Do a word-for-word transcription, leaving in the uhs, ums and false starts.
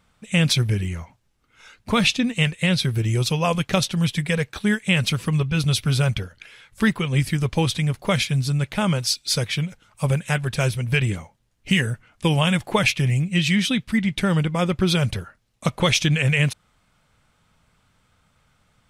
Answer video. Question and answer videos allow the customers to get a clear answer from the business presenter, frequently through the posting of questions in the comments section of an advertisement video. Here, the line of questioning is usually predetermined by the presenter. A question and answer